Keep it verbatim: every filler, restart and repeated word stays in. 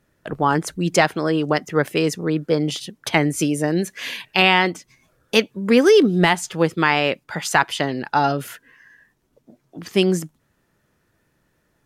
at once. We definitely went through a phase where we binged ten seasons, and it really messed with my perception of things